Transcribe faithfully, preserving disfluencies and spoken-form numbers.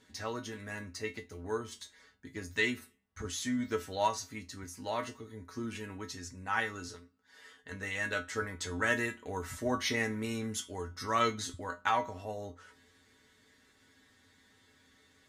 Intelligent men take it the worst because they pursue the philosophy to its logical conclusion, which is nihilism. And they end up turning to Reddit or four chan memes or drugs or alcohol